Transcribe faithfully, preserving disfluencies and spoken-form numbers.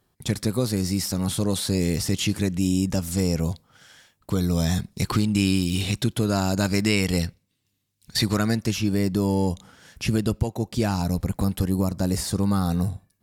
Certe cose esistono solo se, se ci credi davvero, quello è, e quindi è tutto da, da vedere. Sicuramente ci vedo, ci vedo poco chiaro per quanto riguarda l'essere umano,